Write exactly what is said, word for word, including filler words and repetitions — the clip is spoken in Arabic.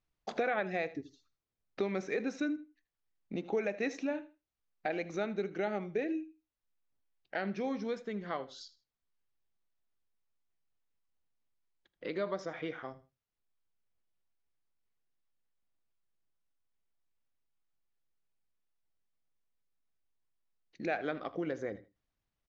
مخترع الهاتف: توماس إديسون، نيكولا تسلا، ألكسندر جراهام بيل، أم جورج ويستنج هاوس. إجابة صحيحة. لا، لن أقول ذلك.